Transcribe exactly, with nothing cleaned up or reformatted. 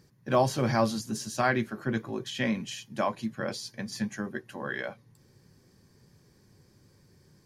It also houses the Society for Critical Exchange, Dalkey Press and Centro Victoria.